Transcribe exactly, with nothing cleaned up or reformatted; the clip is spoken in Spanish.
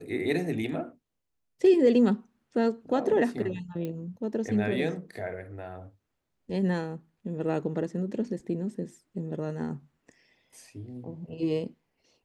¿E- ¿Eres de Lima? Sí, de Lima. O sea, Ah, cuatro horas creo buenísimo. en avión, cuatro o En cinco horas. avión, claro, es nada. Es nada, en verdad, a comparación de otros destinos, es en verdad nada. Sí.